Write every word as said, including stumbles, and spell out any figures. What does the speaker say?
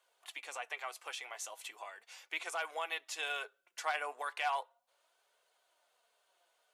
because I think I was pushing myself too hard. Because I wanted to try to work out